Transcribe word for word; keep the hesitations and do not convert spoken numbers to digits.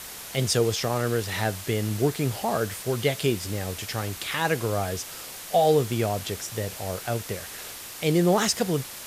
And so astronomers have been working hard for decades now to try and categorize all of the objects that are out there. And in the last couple of